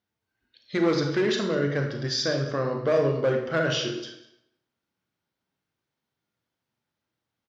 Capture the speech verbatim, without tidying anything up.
He was the first American to descend from a balloon by parachute.